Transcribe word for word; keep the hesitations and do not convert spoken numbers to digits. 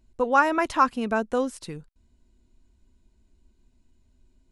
But why am I talking about those two?